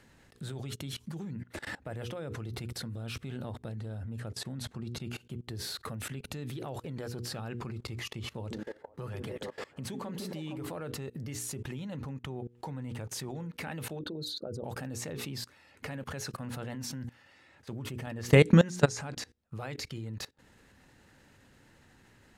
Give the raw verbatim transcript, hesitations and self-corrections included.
so richtig grün. Bei der Steuerpolitik zum Beispiel, auch bei der Migrationspolitik gibt es Konflikte, wie auch in der Sozialpolitik, Stichwort Bürgergeld. Hinzu kommt die geforderte Disziplin in puncto Kommunikation. Keine Fotos, also auch keine Selfies, keine Pressekonferenzen, so gut wie keine Statements. Das hat weitgehend